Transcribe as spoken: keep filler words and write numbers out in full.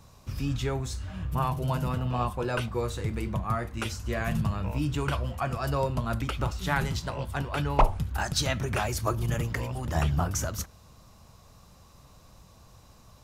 videos, mga kung ano-anong mga collab ko sa iba-ibang artist yan, mga video na kung ano-ano, mga beatbox challenge na kung ano-ano. At syempre guys, wag nyo na rin kalimutan mag-subscribe.